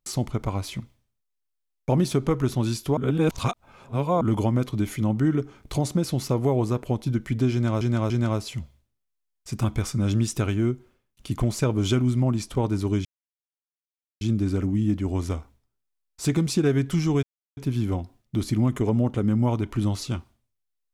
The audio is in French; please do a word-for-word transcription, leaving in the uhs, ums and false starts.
sans préparation. Parmi ce peuple sans histoire, le grand maître des funambules transmet son savoir aux apprentis depuis des générations. C'est un personnage mystérieux qui conserve jalousement l'histoire des origines des Alouis et du Rosa. C'est comme s'il avait toujours été vivant, d'aussi loin que remonte la mémoire des plus anciens.